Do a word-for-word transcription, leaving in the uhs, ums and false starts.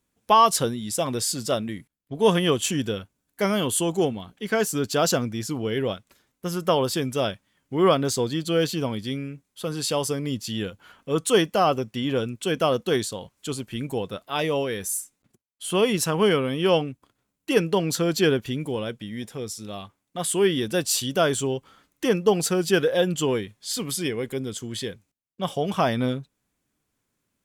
八成以上的市占率。不过很有趣的，刚刚有说过嘛，一开始的假想敌是微软，但是到了现在，微软的手机作业系统已经算是销声匿迹了，而最大的敌人、最大的对手就是苹果的 iOS， 所以才会有人用电动车界的苹果来比喻特斯拉。那所以也在期待说，电动车界的 Android 是不是也会跟着出现？那鸿海呢？